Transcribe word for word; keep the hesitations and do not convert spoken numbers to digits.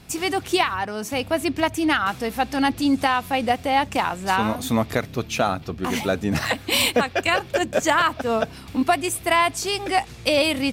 Ti vedo chiaro, sei quasi platinato, hai fatto una tinta fai da te a casa? Sono, sono accartocciato più che platinato. Accartocciato, un po' di stretching e il